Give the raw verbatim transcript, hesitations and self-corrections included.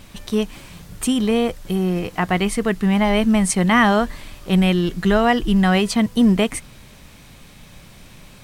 es que Chile eh, aparece por primera vez mencionado en el Global Innovation Index,